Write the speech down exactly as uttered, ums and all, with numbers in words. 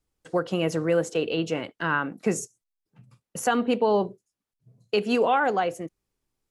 working as a real estate agent, because um, some people, if you are licensed